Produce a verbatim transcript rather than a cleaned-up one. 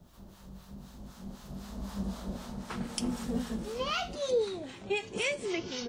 Mickey! It is Mickey.